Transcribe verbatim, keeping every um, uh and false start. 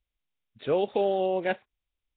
情報が